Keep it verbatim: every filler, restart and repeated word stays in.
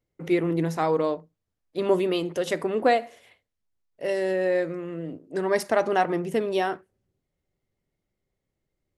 colpire un dinosauro in movimento. Cioè, comunque, ehm, non ho mai sparato un'arma in vita mia.